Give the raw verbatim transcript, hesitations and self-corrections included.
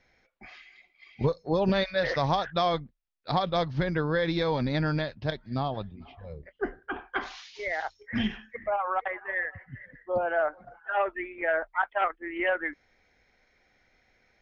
We'll, we'll name this the Hot Dog Hot Dog Vendor Radio and Internet Technology Show. Yeah, about right there. But uh, no, the uh, I talked to the other